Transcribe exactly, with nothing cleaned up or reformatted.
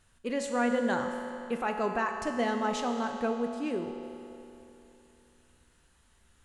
It is right enough. If I go back to them, I shall not go with you.